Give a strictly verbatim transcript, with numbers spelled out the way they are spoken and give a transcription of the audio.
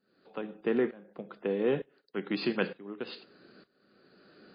intelligent punkt ee või küsime julgesti.